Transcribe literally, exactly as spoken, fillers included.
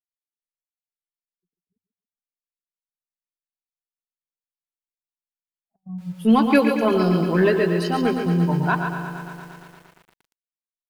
중학교부터는 원래대로 시험을 보는 건가?